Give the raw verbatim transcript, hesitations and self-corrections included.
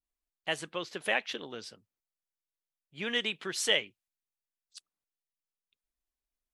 as opposed to factionalism. Unity per se.